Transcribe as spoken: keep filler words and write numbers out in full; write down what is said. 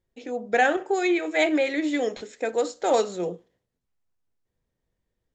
que o branco e o vermelho junto, fica gostoso.